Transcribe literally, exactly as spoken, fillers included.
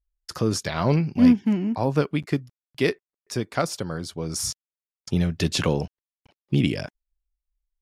closed down, like mm-hmm. all that we could get to customers was, you know, digital media.